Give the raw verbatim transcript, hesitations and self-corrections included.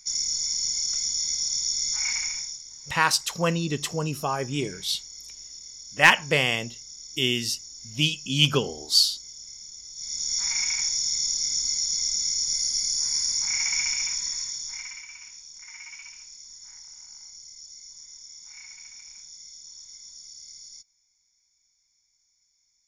Past twenty to twenty-five years. That band is the Eagles.